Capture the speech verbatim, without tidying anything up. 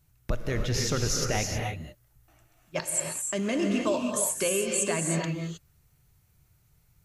but they're just sort of stagnant. Yes, and many people stay stagnant